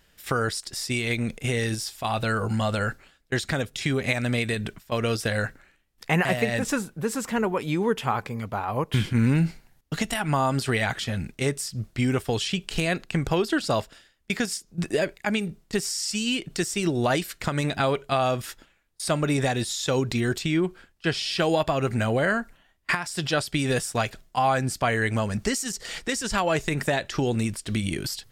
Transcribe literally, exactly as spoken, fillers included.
first seeing his father or mother. There's kind of two animated photos there. And, and I think this is this is kind of what you were talking about. Mm-hmm. Look at that mom's reaction. It's beautiful. She can't compose herself because, I mean, to see to see life coming out of somebody that is so dear to you just show up out of nowhere has to just be this like awe-inspiring moment. This is this is how I think that tool needs to be used.